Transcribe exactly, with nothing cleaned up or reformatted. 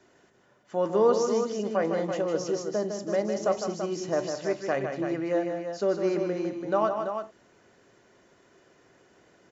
For those seeking financial assistance, many subsidies have strict criteria, so they may not